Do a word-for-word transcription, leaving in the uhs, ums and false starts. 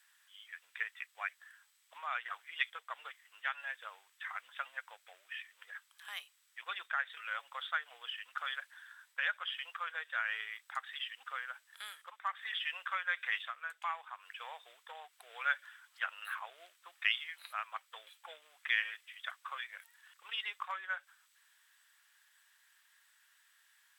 議員嘅職位。咁啊，由於亦都咁嘅原因咧，就產生一個補選嘅。係。如果要介紹兩個西澳嘅選區咧，第一個選區咧就係柏斯選區啦。嗯。咁柏斯選區咧，其實咧包含咗好多個咧人口都幾啊密度高嘅住宅區嘅。咁呢啲區咧。